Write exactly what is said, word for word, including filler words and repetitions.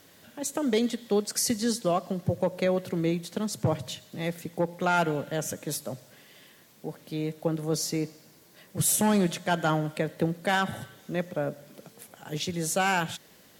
mas também de todos que se deslocam por qualquer outro meio de transporte, né? Ficou claro essa questão. Porque quando você... O sonho de cada um quer ter um carro, né, para agilizar